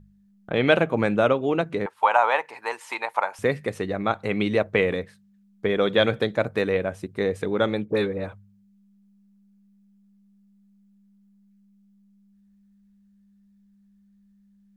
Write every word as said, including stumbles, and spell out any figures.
A mí me recomendaron una que fuera a ver, que es del cine francés, que se llama Emilia Pérez, pero ya no está en cartelera, así que seguramente vea.